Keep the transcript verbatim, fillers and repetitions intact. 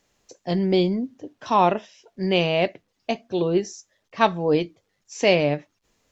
yn mynd, corff, neb, eglwys, cafwyd, sef